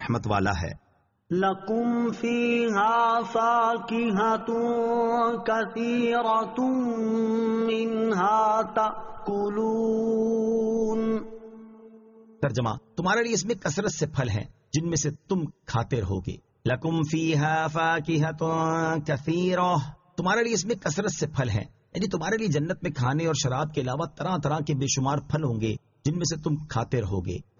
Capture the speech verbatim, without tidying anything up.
रहमत वाला है। लकुम फीहा फाकिहतुन कसीरतुन मिन्हा ताकुलून। तर्जमा, तुम्हारे लिए इसमें कसरत से फल हैं जिनमें से तुम खाते रहोगे। लकुम फीहा फाकिहतुन कसीरा, तुम्हारे लिए इसमें कसरत से फल हैं, यानी तुम्हारे लिए जन्नत में खाने और शराब के अलावा तरह तरह के बेशुमार फल होंगे जिनमें से तुम खाते रहोगे।